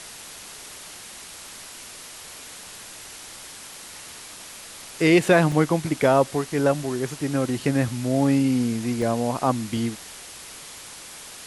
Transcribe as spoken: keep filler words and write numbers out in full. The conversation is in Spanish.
Esa es muy complicada porque la hamburguesa tiene orígenes muy, digamos, ambiguos.